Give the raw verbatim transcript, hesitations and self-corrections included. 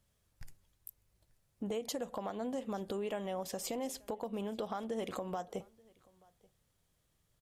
De hecho, los comandantes mantuvieron negociaciones pocos minutos antes del combate.